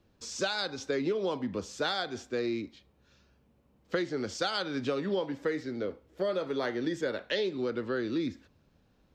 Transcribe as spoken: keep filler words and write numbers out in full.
Side the stage. You don't want to be beside the stage, facing the side of the joint. You want to be facing the front of it, like at least at an angle at the very least.